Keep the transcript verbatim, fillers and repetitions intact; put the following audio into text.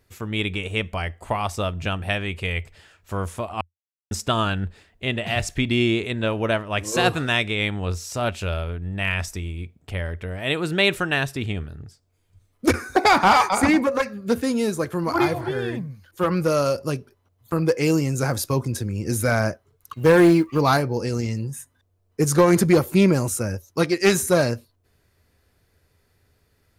for me to get hit by cross up jump heavy kick for a stun into S P D into whatever. Like, Ugh. Seth in that game was such a nasty character, and it was made for nasty humans. See, but like the thing is, like from what, what I've heard from the like from the aliens that have spoken to me, is that very reliable aliens. It's going to be a female Seth. Like, it is Seth.